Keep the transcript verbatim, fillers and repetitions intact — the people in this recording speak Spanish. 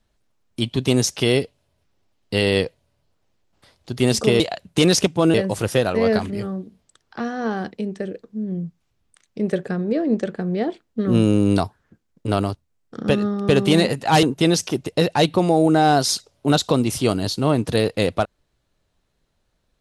y tú tienes que, eh, tú tienes que, tienes que poner, ofrecer algo a Vencer, cambio. no. Ah, inter- mm, intercambio, intercambiar, no. Mm, No, no, no. Pero, pero Ah, tiene, hay, tienes que, eh, hay como unas, unas condiciones, ¿no? Entre, eh, para